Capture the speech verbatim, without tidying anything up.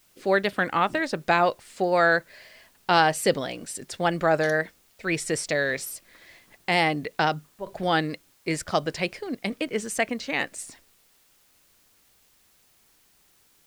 four different authors about four uh, siblings. It's one brother, three sisters, and uh, book one is called The Tycoon, and it is a second chance.